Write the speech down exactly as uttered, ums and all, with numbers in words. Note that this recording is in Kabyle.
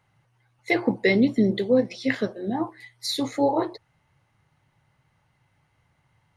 Takubbanit n ddwa deg i xeddmeɣ tessuffuɣ-d